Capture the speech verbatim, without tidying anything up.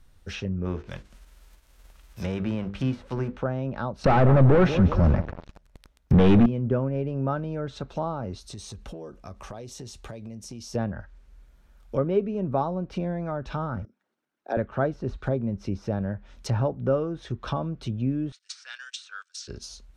abortion movement. Maybe in peacefully praying outside an abortion clinic. Maybe in donating money or supplies to support a crisis pregnancy center. Or maybe in volunteering our time at a crisis pregnancy center to help those who come to use the center's services.